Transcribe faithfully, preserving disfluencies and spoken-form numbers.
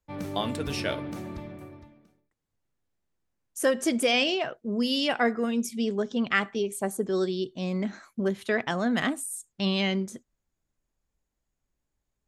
On to the show. So today we are going to be looking at the accessibility in Lifter L M S, and